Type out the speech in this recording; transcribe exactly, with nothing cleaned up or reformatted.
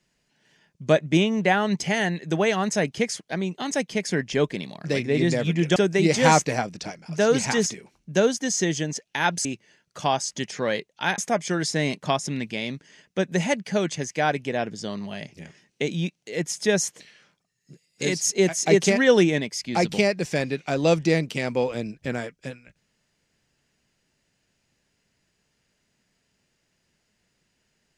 But being down ten, the way onside kicks, I mean, onside kicks are a joke anymore. They, like they just, you do. So they you just, have to have the timeouts. Those, you have to. Those decisions absolutely cost Detroit. I stopped short of saying it cost them the game, but the head coach has got to get out of his own way. Yeah. It, you, it's just, it's it's it's, I, I it's really inexcusable. I can't defend it. I love Dan Campbell, and and I and.